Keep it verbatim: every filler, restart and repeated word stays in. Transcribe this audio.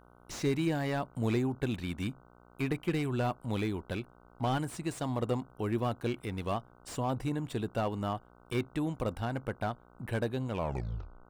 ശരിയായ മുലയൂട്ടൽ രീതി, ഇടയ്ക്കിടെയുള്ള മുലയൂട്ടൽ, മാനസിക സമ്മർദ്ദം ഒഴിവാക്കൽ എന്നിവ സ്വാധീനം ചെലുത്താവുന്ന ഏറ്റവും പ്രധാനപ്പെട്ട ഘടകങ്ങളാണ്.